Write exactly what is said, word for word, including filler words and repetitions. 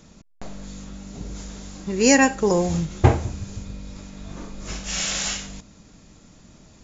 вера клоун.